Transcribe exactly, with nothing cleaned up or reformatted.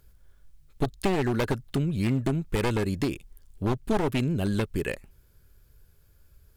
புத்தேளுலகத்தும் ஈண்டும் பெறலரிதே ஒப்புரவின் நல்ல பிற.